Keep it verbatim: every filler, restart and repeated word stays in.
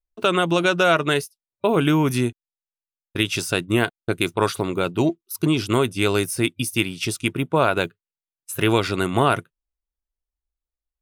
Вот она благодарность. О, люди!» Три часа дня, как и в прошлом году, с княжной делается истерический припадок. Встревоженный Марк